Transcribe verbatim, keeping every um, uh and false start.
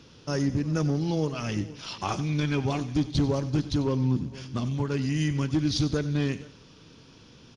പിന്നെ മുന്നൂറായി. അങ്ങനെ വർദ്ധിച്ചു വർദ്ധിച്ചു വന്ന് നമ്മുടെ ഈ മജ്‌ലിസ് തന്നെ